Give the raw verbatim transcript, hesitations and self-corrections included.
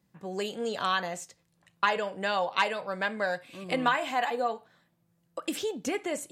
blatantly honest, I don't know, I don't remember. Mm-hmm. In my head, I go, if he did this,